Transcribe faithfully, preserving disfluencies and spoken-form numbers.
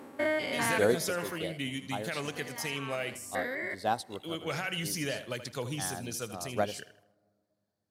Is that a concern for you? Do you, do you kind of look at the team like, uh, disaster recovery? Well, how do you see that, like the cohesiveness of the team this year?